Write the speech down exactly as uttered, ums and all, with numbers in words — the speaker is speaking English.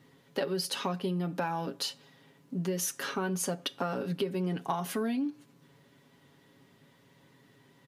that was talking about this concept of giving an offering.